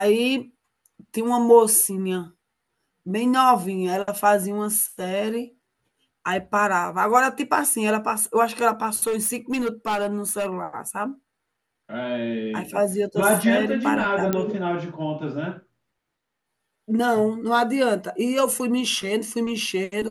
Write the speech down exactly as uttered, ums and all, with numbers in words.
Aí tinha uma mocinha bem novinha, ela fazia uma série, aí parava. Agora, tipo assim, ela pass... eu acho que ela passou uns cinco minutos parando no celular, sabe? É... Aí fazia outra série. Não adianta de nada no final de contas, né? Não, não adianta. E eu fui me enchendo, fui me enchendo.